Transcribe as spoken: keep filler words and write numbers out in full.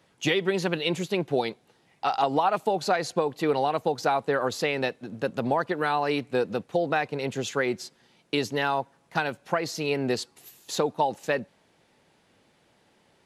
Jay brings up an interesting point. A, a lot of folks I spoke to and a lot of folks out there are saying that, that the market rally, the, the pullback in interest rates is now kind of pricing in this so-called Fed